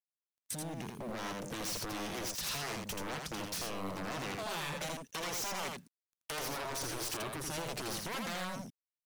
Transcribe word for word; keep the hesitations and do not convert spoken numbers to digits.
food web basically is tied directly to the wedding. And, and I saw it as almost a historical thing, because right now,